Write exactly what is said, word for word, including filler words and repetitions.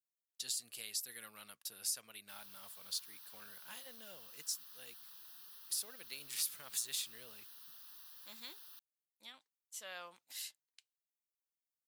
just in case they're going to run up to somebody nodding off on a street corner. I don't know. It's like sort of a dangerous proposition, really. Mm-hmm. Yep. So,